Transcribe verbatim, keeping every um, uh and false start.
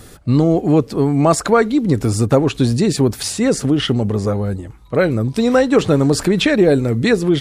Ну, вот Москва гибнет из-за того, что здесь вот все с высшим образованием. Правильно? Ну, ты не найдешь, наверное, москвича реально без высшего